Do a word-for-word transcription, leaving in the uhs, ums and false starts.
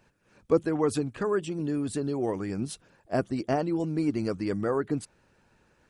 But there was encouraging news in New Orleans at the annual meeting of the American